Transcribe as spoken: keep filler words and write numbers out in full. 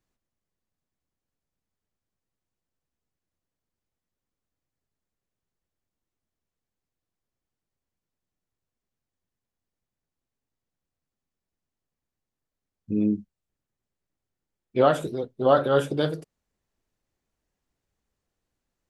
Hum. Eu acho que, eu, eu acho que deve